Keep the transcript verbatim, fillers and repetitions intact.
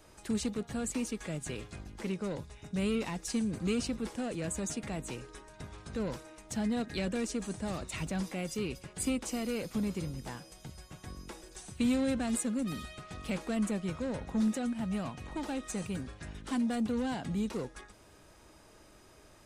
두 시부터 세 시까지, 그리고 매일 아침 네 시부터 여섯 시까지, 또 저녁 여덟 시부터 자정까지 세 차례 보내드립니다. 브이오에이 방송은 객관적이고 공정하며 포괄적인 한반도와 미국,